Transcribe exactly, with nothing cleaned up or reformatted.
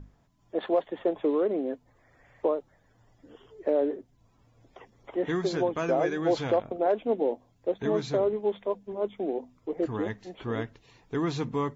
That's what's the sense of learning it? But uh, this there was is the most, by the way, there was stuff a, imaginable. That's the most valuable stuff imaginable. Go ahead, correct, Jim. correct. There was a book